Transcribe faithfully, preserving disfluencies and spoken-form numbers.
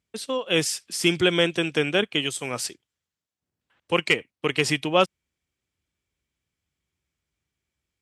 Eso es simplemente entender que ellos son así. ¿Por qué? Porque si tú vas